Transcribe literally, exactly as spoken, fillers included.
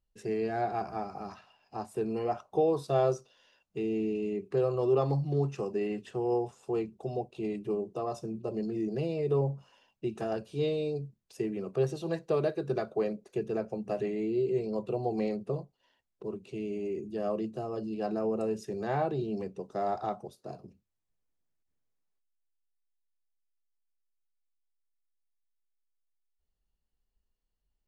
empecé a, a- a- a- a hacer nuevas cosas, eh, pero no duramos mucho. De hecho, fue como que yo estaba haciendo también mi dinero y cada quien se vino. Pero esa es una historia que te la cuen- que te la contaré en otro momento, porque ya ahorita va a llegar la hora de cenar y me toca acostarme.